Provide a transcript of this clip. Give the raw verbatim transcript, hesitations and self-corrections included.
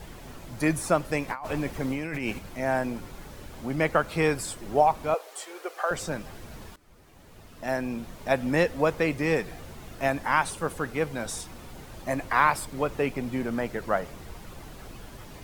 did something out in the community and we make our kids walk up to the person and admit what they did and ask for forgiveness and ask what they can do to make it right.